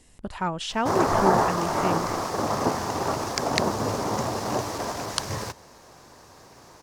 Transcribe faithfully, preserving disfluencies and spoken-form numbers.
But how shall we prove anything?